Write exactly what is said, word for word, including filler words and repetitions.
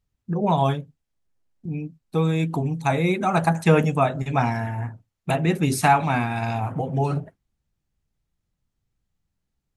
Đúng rồi. Ừ, tôi cũng thấy đó là cách chơi như vậy, nhưng mà bạn biết vì sao mà bộ môn